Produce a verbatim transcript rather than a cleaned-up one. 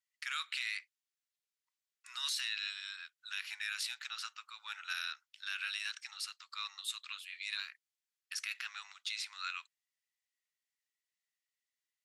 Creo que, no sé, el- la generación que nos ha tocado, bueno, la, la realidad que nos ha tocado a nosotros vivir, eh, es que ha cambiado muchísimo de lo